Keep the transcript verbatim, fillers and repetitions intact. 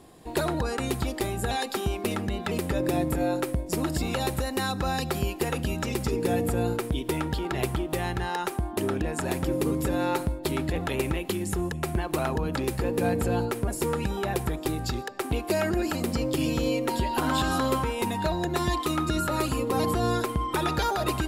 Kawari ki kai zaki minni duka gata, zuciya tana baki karki jijjigata. Idan kina gidana dole zaki huta, ke kadai nake so na bawa duka gata. Masoyiya take ce dukan ruhin jiki na, ki amshi zobe na kauna kin ji sahibata. Alkawari ki